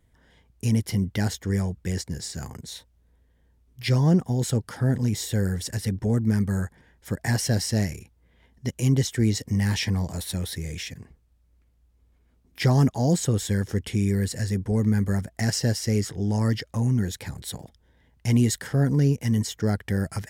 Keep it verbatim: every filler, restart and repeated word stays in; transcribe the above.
in its industrial business zones. John also currently serves as a board member for S S A, the industry's national association. John also served for two years as a board member of S S A's Large Owners Council, and he is currently an instructor of